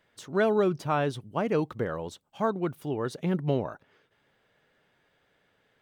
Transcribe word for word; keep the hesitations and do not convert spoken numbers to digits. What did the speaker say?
It's railroad ties, white oak barrels, hardwood floors, and more.